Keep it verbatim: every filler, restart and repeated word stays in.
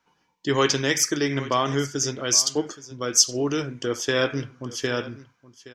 Die heute nächstgelegenen Bahnhöfe sind Eystrup, Walsrode, Dörverden und Verden.